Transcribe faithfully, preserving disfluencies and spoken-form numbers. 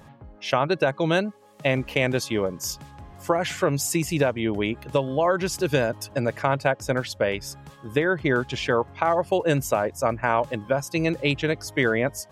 Shonda Deckelman and Candace Ewens. Fresh from C C W Week, the largest event in the contact center space, they're here to share powerful insights on how investing in agent experience